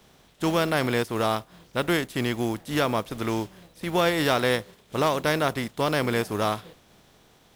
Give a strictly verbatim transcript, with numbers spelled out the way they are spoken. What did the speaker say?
ကျိုးပန်းနိုင်မလဲဆိုတာလက်တွေ့အခြေအနေကိုကြည့်ရမှာဖြစ်တယ်လို့စီးပွားရေးအရာလဲဘလောက်အတိုင်းအတာထိသွားနိုင်မလဲဆိုတာ